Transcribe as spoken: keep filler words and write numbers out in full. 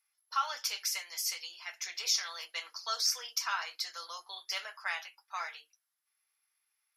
Politics in the city have traditionally been closely tied to the local Democratic Party.